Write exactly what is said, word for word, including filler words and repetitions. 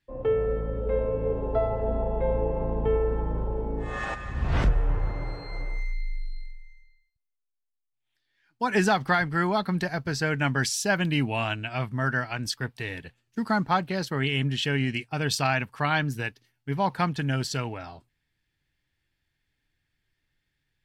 What is up, Crime Crew? Welcome to episode number seventy-one of Murder Unscripted, true crime podcast where we aim to show you the other side of crimes that we've all come to know so well.